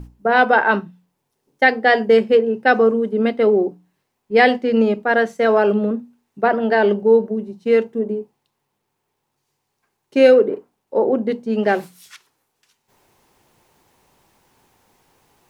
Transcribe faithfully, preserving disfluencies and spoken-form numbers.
Baba am caggal de heɗi kabaruji meteo yaltini parasewal mun baɗngal gobuji certuɗi kewɗe o udditingal.